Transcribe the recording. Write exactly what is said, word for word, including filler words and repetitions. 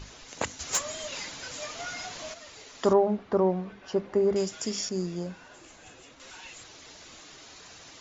трум трум четыре стихии